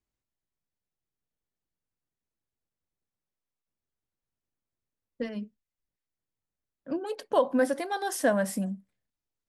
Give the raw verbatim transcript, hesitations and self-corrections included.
Sei. Muito pouco, mas eu tenho uma noção, assim.